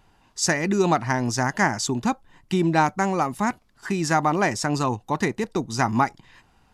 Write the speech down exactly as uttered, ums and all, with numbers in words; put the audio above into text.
sẽ đưa mặt hàng giá cả xuống thấp, kìm đà tăng lạm phát khi giá bán lẻ xăng dầu có thể tiếp tục giảm mạnh.